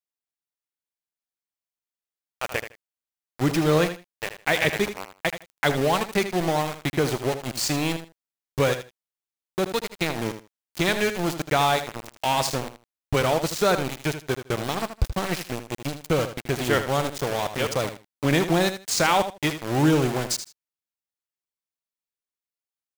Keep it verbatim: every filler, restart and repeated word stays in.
Would you really? I, I think I, I want to take Lamar because of what we've seen, but, but look at Cam Newton. Cam Newton was the guy who was awesome, but all of a sudden, just the, the amount of punishment that he took because he sure. was running so often, yep. it's like when it went south, it really went south.